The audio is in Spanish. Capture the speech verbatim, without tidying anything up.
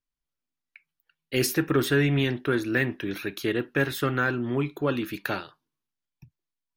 Este procedimiento es lento y requiere personal muy cualificado.